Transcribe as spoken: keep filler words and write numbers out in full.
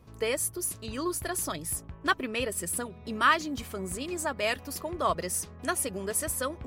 textos e ilustrações. Na primeira sessão, imagem de fanzines abertos com dobras. Na segunda sessão,